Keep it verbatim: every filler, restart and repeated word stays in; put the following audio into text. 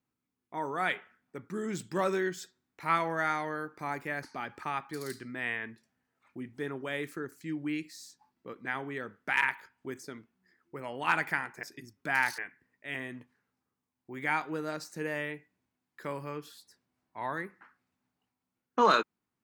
All right, the Bruise Brothers Power Hour podcast by popular demand. We've been away for a few weeks, but now we are back with some, with a lot of content. Is back, and we got with us today co-host Ari. Hello.